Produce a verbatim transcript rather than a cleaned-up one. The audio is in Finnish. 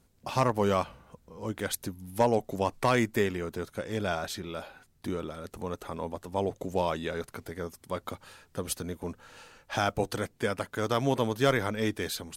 harvoja oikeasti valokuvataiteilijoita, jotka elää sillä työllään. Että monethan ovat valokuvaajia, jotka tekevät vaikka tämmöistä niin kuin hääpotretteja tai jotain muuta, mutta Jarihan ei tee semmoista.